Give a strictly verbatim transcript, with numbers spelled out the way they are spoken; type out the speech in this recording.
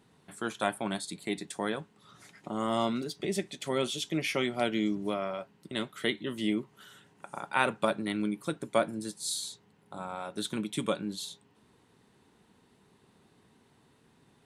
My first iPhone S D K tutorial. Um, this basic tutorial is just going to show you how to uh, you know, create your view, uh, add a button, and when you click the buttons, it's uh, there's going to be two buttons.